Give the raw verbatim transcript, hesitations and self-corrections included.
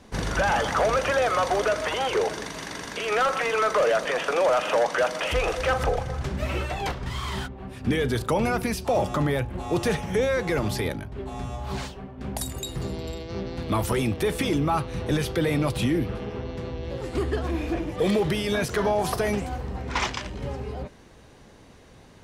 Välkommen till Emmaboda bio. Innan filmen börjar finns det några saker att tänka på. Nödutgångarna finns bakom er och till höger om scenen. Man får inte filma eller spela in något ljud. Och mobilen ska vara avstängd.